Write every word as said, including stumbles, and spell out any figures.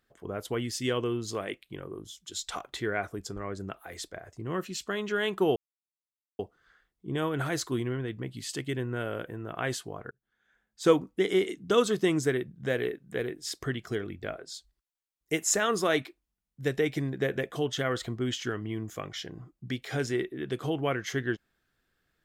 Well, that's why you see all those, like, you know, those just top tier athletes and they're always in the ice bath, you know, or if you sprained your ankle, you know, in high school, you know, remember they'd make you stick it in the, in the ice water. So it, it, those are things that it, that it, that it's pretty clearly does. It sounds like that they can, that, that cold showers can boost your immune function because it, the cold water triggers